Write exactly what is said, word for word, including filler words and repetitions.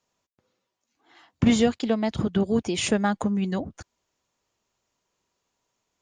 Plusieurs kilomètres de routes et chemins communaux